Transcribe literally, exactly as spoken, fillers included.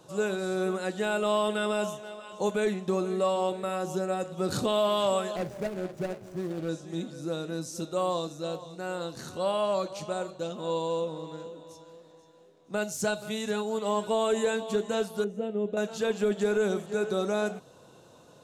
اگر آنم از عبیدالله معذرت بخوای، اثر تکفیرت میگذره، صدا زد نه خاک بر دهانت. من سفیر اون آقایم که دست زن و بچه جو گرفته دارن